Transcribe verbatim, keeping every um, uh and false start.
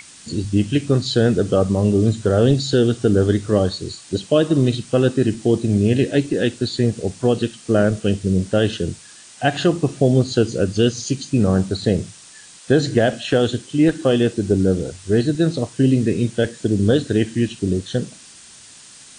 It is deeply concerned about Mangaung's growing service delivery crisis. Despite the municipality reporting nearly eighty-eight percent of projects planned for implementation, actual performance sits at just sixty-nine percent. This gap shows a clear failure to deliver. Residents are feeling the impact through missed refuge collection,